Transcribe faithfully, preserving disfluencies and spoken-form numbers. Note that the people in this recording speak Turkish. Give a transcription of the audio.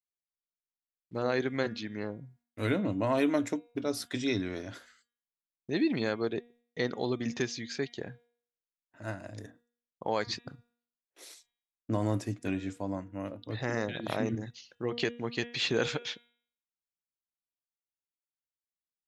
Ben Iron Man'ciyim ya. Öyle mi? Bana Iron Man çok biraz sıkıcı geliyor ya. Ne bileyim ya, böyle en olabilitesi yüksek ya. Ha, O açıdan. nanoteknoloji falan. Bak, bak, He, aynen. Roket moket bir şeyler var.